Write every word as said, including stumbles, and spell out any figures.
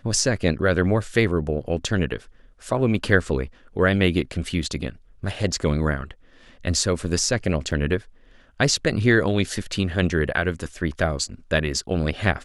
A second, rather more favorable alternative. Follow me carefully, or I may get confused again. My head's going round. And so for the second alternative, I spent here only fifteen hundred out of the three thousand, that is, only half.